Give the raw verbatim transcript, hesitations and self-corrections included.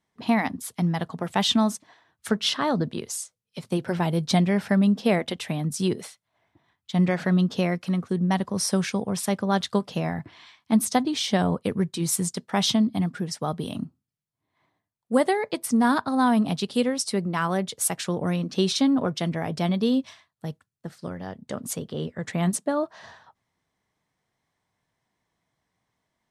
parents, and medical professionals for child abuse if they provided gender-affirming care to trans youth. Gender-affirming care can include medical, social, or psychological care, and studies show it reduces depression and improves well-being. Whether it's not allowing educators to acknowledge sexual orientation or gender identity, like the Florida Don't Say Gay or Trans bill,